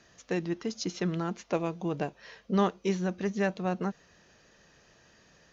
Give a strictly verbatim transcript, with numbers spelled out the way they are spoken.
две тысячи семнадцатого года, но из-за предвзятого отношения